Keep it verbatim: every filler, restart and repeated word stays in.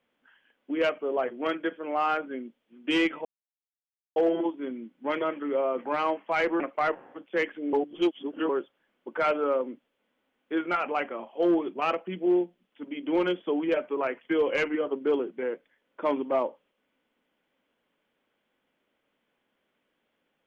we have to like run different lines and dig holes and run under uh, ground fiber and fiber protection because um, it's not like a whole lot of people to be doing this, so we have to like fill every other billet that comes about.